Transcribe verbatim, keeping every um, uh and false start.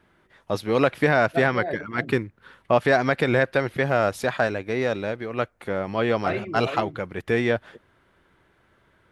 اصل بيقول لك فيها لا فيها مك... فيها جمال. اماكن. اه فيها اماكن اللي هي بتعمل فيها سياحه علاجيه، اللي هي بيقول لك ميه مل- ايوه مالحه ايوه. وكبريتيه.